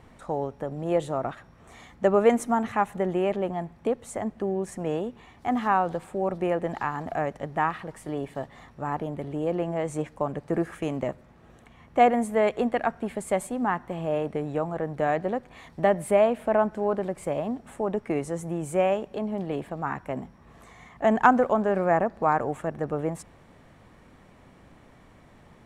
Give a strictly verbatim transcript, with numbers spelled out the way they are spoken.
school te meer zorg. De bewindsman gaf de leerlingen tips en tools mee en haalde voorbeelden aan uit het dagelijks leven waarin de leerlingen zich konden terugvinden. Tijdens de interactieve sessie maakte hij de jongeren duidelijk dat zij verantwoordelijk zijn voor de keuzes die zij in hun leven maken. Een ander onderwerp waarover de bewindsman